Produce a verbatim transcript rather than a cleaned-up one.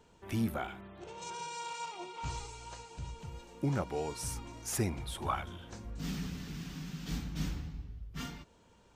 Diva. Una voz sensual.